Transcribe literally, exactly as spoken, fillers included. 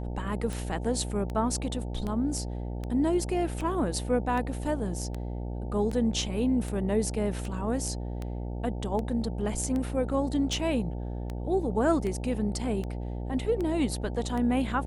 a bag of feathers for a basket of plums, a nosegay of flowers for a bag of feathers, a golden chain for a nosegay of flowers, a dog and a blessing for a golden chain. All the world is give and take, and who knows but that I may have